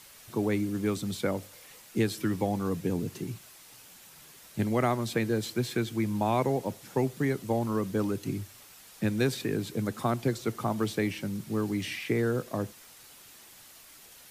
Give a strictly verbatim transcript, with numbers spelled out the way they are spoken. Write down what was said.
The way he reveals himself is through vulnerability. And what I'm going to say this, this is we model appropriate vulnerability. And this is in the context of conversation where we share our